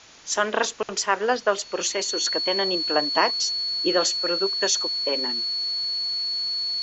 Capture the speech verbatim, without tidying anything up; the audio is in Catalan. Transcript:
Són responsables dels processos que tenen implantats i dels productes que obtenen.